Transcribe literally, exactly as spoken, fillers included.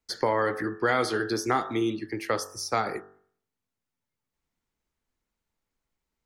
bar of your browser does not mean you can trust the site.